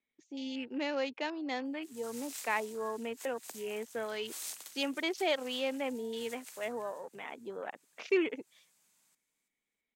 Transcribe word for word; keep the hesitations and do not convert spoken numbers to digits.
Sí, me voy caminando y yo me caigo, me tropiezo y siempre se ríen de mí y después, wow, me ayudan.